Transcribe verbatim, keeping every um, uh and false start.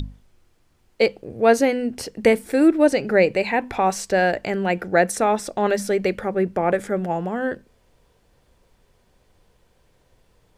it wasn't, their food wasn't great. They had pasta and like red sauce. Honestly, they probably bought it from Walmart.